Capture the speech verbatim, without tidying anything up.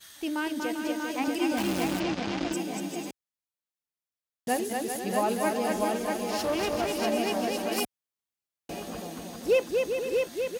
revolver